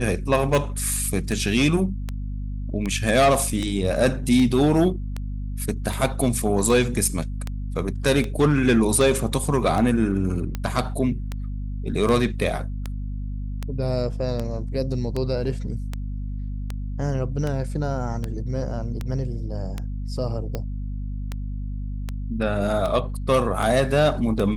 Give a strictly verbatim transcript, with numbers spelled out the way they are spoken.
هيتلخبط في تشغيله، ومش هيعرف يأدي دوره في التحكم في وظائف جسمك. فبالتالي كل الوظائف هتخرج عن التحكم الإرادي بتاعك. ده فعلا بجد الموضوع ده قرفني. يعني ربنا يعافينا عن الإدمان عن إدمان السهر ده. ده أكتر عادة مدمرة